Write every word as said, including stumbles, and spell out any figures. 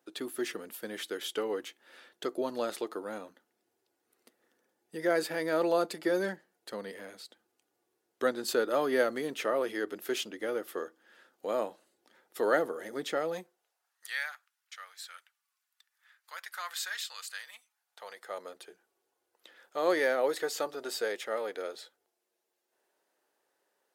The two fishermen finished their stowage, took one last look around. "You guys hang out a lot together?" Tony asked. Brendan said, "Oh yeah, me and Charlie here have been fishing together for, well, forever, ain't we, Charlie?" "Yeah," Charlie said. "Quite the conversationalist, ain't he?" Tony commented. "Oh yeah, always got something to say, Charlie does."